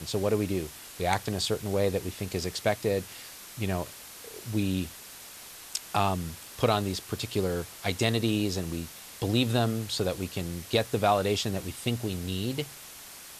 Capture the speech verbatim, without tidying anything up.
And so what do we do? We act in a certain way that we think is expected. You know, we um, put on these particular identities and we believe them so that we can get the validation that we think we need.